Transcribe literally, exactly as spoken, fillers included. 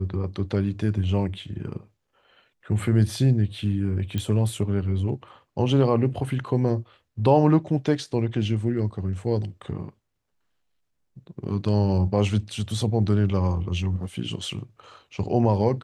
de la totalité des gens qui, euh, qui ont fait médecine et qui, euh, et qui se lancent sur les réseaux. En général, le profil commun, dans le contexte dans lequel j'évolue, encore une fois, donc euh, euh, dans, bah, je vais, je vais tout simplement donner de la, la géographie, genre, je- genre au Maroc,